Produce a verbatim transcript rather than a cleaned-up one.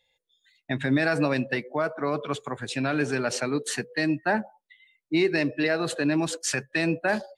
Enfermeras noventa y cuatro, otros profesionales de la salud setenta y de empleados tenemos setenta